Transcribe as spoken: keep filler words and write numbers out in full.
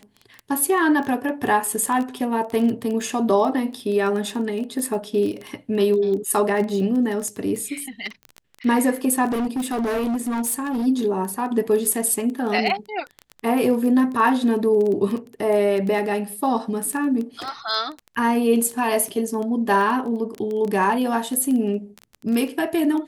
Passear na própria praça, sabe? Porque lá tem, tem o Xodó, né? Que é a lanchonete, só que é meio salgadinho, né? Os preços. Mas eu fiquei sabendo que o Xodó eles vão sair de lá, sabe? Depois de sessenta anos. Sério? É, eu vi na página do é, B H Informa, sabe? Aham. Aí eles parecem que eles vão mudar o, lu- o lugar e eu acho assim, meio que vai perder um